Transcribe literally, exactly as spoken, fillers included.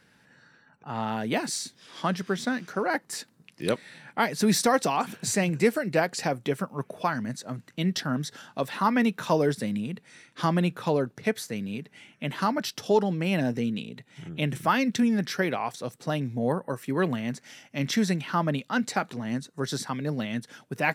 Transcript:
Uh, yes, one hundred percent correct. Yep. All right, so he starts off saying different decks have different requirements of, in terms of how many colors they need, how many colored pips they need, and how much total mana they need, mm-hmm. and fine-tuning the trade-offs of playing more or fewer lands and choosing how many untapped lands versus how many lands with